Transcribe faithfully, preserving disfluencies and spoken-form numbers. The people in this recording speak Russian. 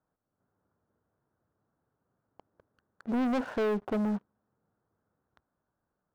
Лиза Шейкина.